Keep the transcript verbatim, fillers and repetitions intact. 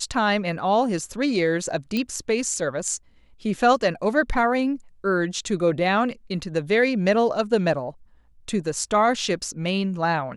time in all his three years of deep space service, he felt an overpowering urge to go down into the very middle of the middle, to the starship's main lounge.